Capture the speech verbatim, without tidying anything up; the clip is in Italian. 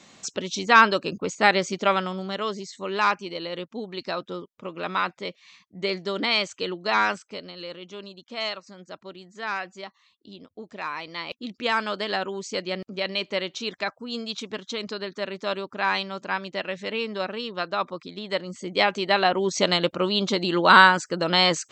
precisando che in quest'area si trovano numerosi sfollati delle repubbliche autoproclamate del Donetsk e Lugansk nelle regioni di Kherson, Zaporizhzhia in Ucraina. Il piano della Russia di, an- di annettere circa quindici per cento del territorio ucraino tramite il referendum arriva dopo che i leader insediati dalla Russia nelle province di Luhansk, Donetsk